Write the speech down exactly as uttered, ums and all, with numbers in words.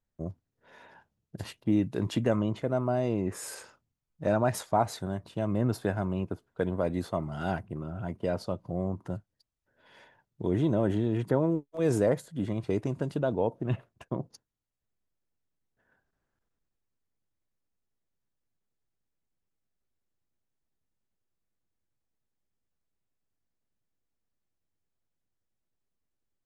Né? Acho que antigamente era mais era mais fácil, né? Tinha menos ferramentas para o cara invadir sua máquina, hackear sua conta. Hoje não, hoje a gente tem um, um exército de gente aí tentando te dar golpe, né? Então,